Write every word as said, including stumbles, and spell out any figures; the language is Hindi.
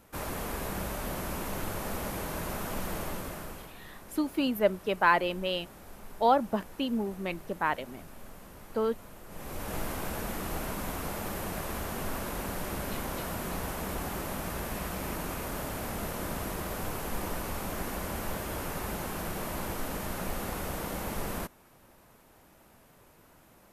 सूफीज़्म के बारे में और भक्ति मूवमेंट के बारे में। तो